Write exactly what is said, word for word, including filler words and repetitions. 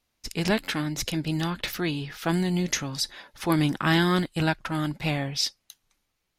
Electrons can be knocked free from the neutrals, forming ion-electron pairs.